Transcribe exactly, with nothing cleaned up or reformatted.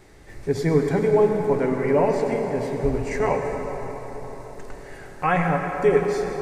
Is equal to twenty-one for the velocity is equal to twelve. I have this